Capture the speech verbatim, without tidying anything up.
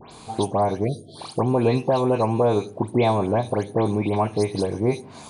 சூப்பராக இருக்குது. ரொம்ப லென்த்தாகவும் இல்லை, ரொம்ப குட்டியாகவும் இல்லை, கரெக்டாக ஒரு மீடியமான சைஸில் இருக்குது.